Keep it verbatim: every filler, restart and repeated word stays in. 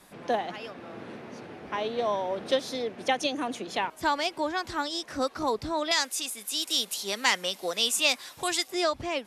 对，还有呢？还有就是比较健康取向。草莓裹上糖衣，可口透亮，起司基底填满莓果内馅，或是自由配